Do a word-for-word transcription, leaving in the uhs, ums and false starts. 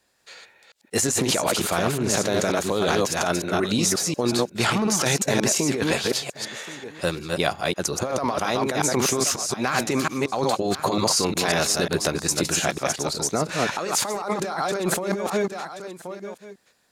Es ist nicht aufgefallen, es hat dann seiner Folge auch dann released und wir haben uns da jetzt ein bisschen gerettet. Ähm, ja, also hört da mal rein, ganz zum Schluss, nach dem Outro kommt noch so ein kleiner Snippet, dann wisst ihr Bescheid, was los ist. Ne? Aber jetzt fangen wir an mit der aktuellen Folge.